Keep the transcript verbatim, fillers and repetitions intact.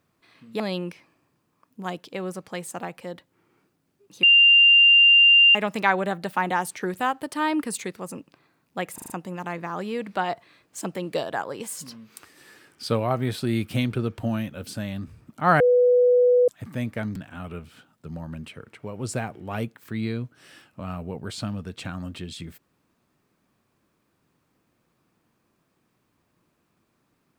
yelling like it was a place that I could hear. I don't think I would have defined as truth at the time because truth wasn't like something that I valued, but something good at least. So obviously you came to the point of saying, all right, I think I'm out of the Mormon church. What was that like for you? Uh, what were some of the challenges you've